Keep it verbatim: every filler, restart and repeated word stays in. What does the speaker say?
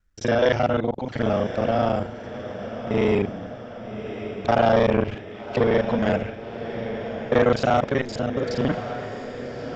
sea dejar algo congelado para, eh, para ver qué voy a comer. Pero estaba pensando, ¿sí?